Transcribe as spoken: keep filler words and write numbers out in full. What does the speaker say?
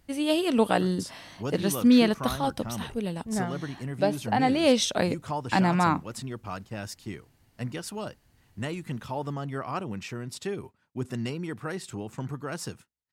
هي اللغة الرسمية للتخاطب، صح ولا لا؟ نعم. بس أنا ليش أنا مع And guess what? Now you can call them on your auto insurance too with the Name Your Price tool from Progressive.